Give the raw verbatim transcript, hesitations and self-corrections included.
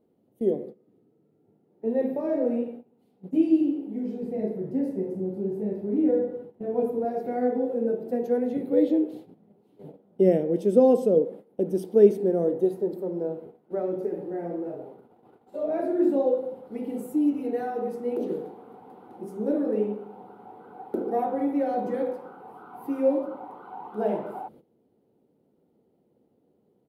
field. And then finally, D usually stands for distance, and that's what it stands for here. And what's the last variable in the potential energy equation? Yeah, which is also a displacement or a distance from the relative ground level. So as a result, we can see the analogous nature. It's literally property of the object, field, length.